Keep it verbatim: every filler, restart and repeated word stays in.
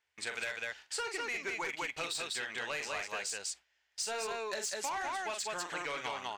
over there, over there. So it can so be a good way to keep posted during delays like, like this. So, so as, as far as what's, what's currently going on,